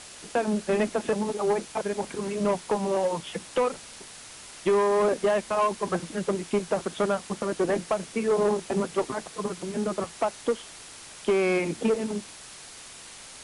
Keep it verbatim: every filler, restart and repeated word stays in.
en esta segunda vuelta tenemos que unirnos como sector. Yo ya he estado en conversaciones con distintas personas justamente del partido, de nuestro pacto, pero también de otros pactos que quieren